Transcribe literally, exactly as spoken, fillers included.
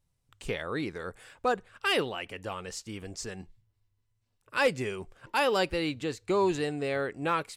care either, but I like Adonis Stevenson. I do. I like that he just goes in there, knocks